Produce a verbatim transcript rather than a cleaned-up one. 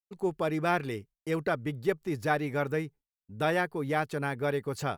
को परिवारले एउटा विज्ञप्ति जारी गर्दै दयाको याचना गरेको छ।